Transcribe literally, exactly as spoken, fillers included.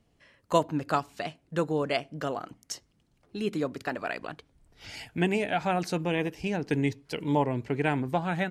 kopp med kaffe, då går det galant. Lite jobbigt kan det vara ibland. Men ni har alltså börjat ett helt nytt morgonprogram. Vad har hänt